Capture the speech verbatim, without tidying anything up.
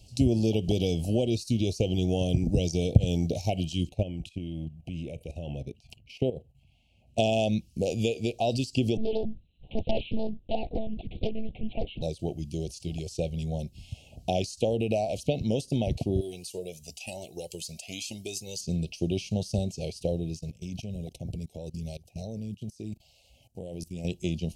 do a little bit of what is Studio seventy-one, Reza, and how did you come to be at the helm of it? Sure. Um, the, the, I'll just give you a little professional background to explaining and contextualize what we do at Studio seventy-one. I started out, I've spent most of my career in sort of the talent representation business in the traditional sense. I started as an agent at a company called United Talent Agency, where I was the agent